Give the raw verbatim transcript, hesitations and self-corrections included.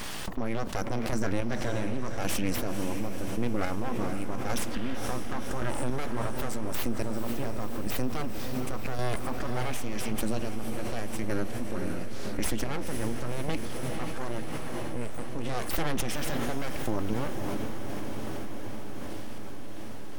mai nap, tehát nem kezd el érdekelni a hivatási része a dolognak, tehát miből áll maga a hivatás, akkor megmaradt azon a szinten, azon a fiatalkori szinten, csak akkor már esélyes nincs az agyadnak, hogy a tehetségedet utolérni. És hogyha nem tudja utolérni, akkor ugye szerencsés esetben megfordul,